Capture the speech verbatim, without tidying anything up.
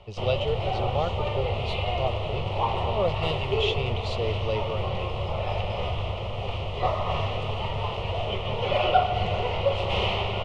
his ledger as a marketable piece of property or a handy machine to save labor and money.